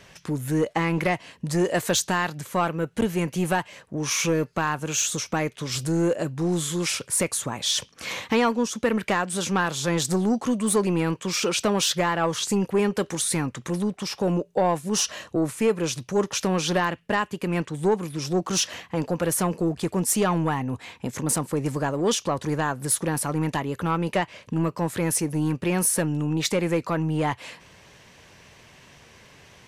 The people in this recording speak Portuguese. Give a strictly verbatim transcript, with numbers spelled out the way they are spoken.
de Angra de afastar de forma preventiva os padres suspeitos de abusos sexuais. Em alguns supermercados, as margens de lucro dos alimentos estão a chegar aos cinquenta por cento. Produtos como ovos ou febras de porco estão a gerar praticamente o dobro dos lucros em comparação com o que acontecia há um ano. A informação foi divulgada hoje pela Autoridade de Segurança Alimentar e Económica numa conferência de imprensa no Ministério da Economia.